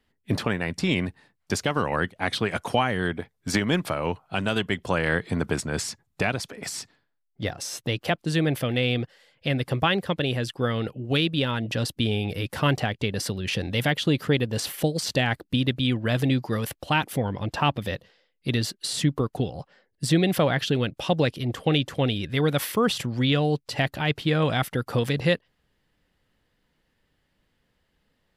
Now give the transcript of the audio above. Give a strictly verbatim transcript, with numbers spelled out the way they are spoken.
In twenty nineteen, Discover dot org actually acquired ZoomInfo, another big player in the business data space. Yes, they kept the ZoomInfo name, and the combined company has grown way beyond just being a contact data solution. They've actually created this full stack B two B revenue growth platform on top of it. It is super cool. ZoomInfo actually went public in twenty twenty. They were the first real tech I P O after COVID hit.